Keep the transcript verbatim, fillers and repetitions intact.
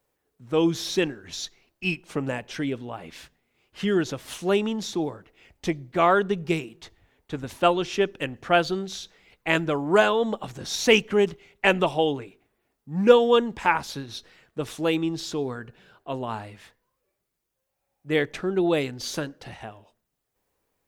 those sinners eat from that tree of life. Here is a flaming sword to guard the gate to the fellowship and presence and the realm of the sacred and the holy. No one passes the flaming sword alive. They are turned away and sent to hell.